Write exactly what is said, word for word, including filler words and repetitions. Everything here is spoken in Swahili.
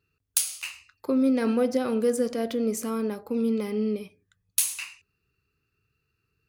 Kumi na moja ongeza tatu ni sawa na kumi na nne.